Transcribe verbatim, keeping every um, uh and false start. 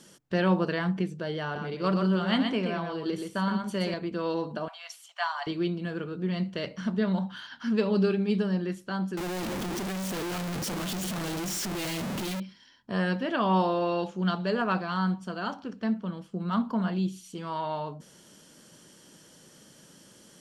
però potrei anche sbagliarmi. Ricordo solamente che avevamo delle stanze, capito, da universitari, quindi noi probabilmente abbiamo, abbiamo dormito nelle stanze dove tutto il resto dell'anno, insomma, ci sono degli studenti. Eh, però fu una bella vacanza, tra l'altro il tempo non fu manco malissimo.